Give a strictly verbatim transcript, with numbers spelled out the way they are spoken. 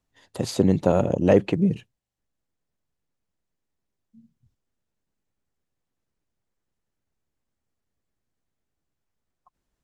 تحس ان انت لعيب كبير.